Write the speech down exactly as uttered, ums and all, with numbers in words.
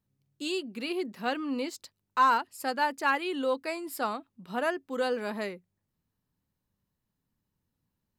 ई गृह धर्मनिष्ठ आ सदाचारी लोकनिसँ भरल पूरल रहय।